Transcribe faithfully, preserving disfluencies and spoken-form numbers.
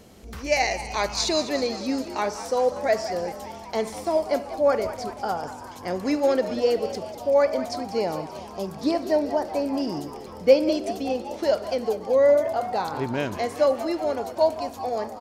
Yes, our children and youth are so precious and so important to us, and we want to be able to pour into them and give them what they need. They need to be equipped in the Word of God. Amen. And so we want to focus on